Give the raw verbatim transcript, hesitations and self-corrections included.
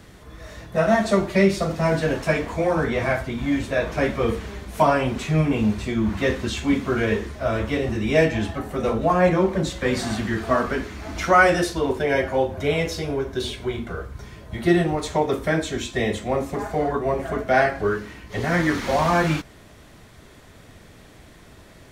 Now that's okay. Sometimes in a tight corner you have to use that type of fine tuning to get the sweeper to uh, get into the edges, but for the wide open spaces of your carpet, try this little thing I call dancing with the sweeper. You get in what's called the fencer stance, one foot forward, one foot backward, and now your body